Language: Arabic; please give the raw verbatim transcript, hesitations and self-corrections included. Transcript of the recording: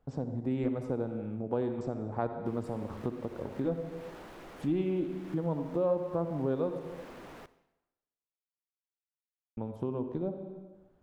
مثلا هديه، مثلا موبايل مثلا لحد مثلا خطيبتك او كده، في في منطقه بتاعت موبايلات منصوره وكده،